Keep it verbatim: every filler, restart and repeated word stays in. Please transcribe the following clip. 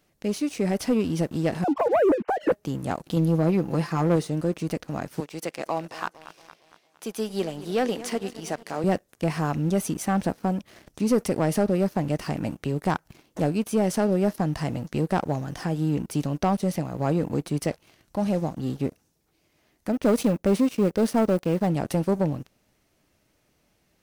秘書處喺七月二十二日向電郵建議委員會考慮選舉主席同埋副主席嘅安排。截至二零二一年七月二十九日嘅下午一時三十分，主席席位收到一份嘅提名表格。由於只係收到一份提名表格，黃宏泰議員自動當選成為委員會主席，恭喜黃議員。咁早前秘書處亦都收到幾份由政府部門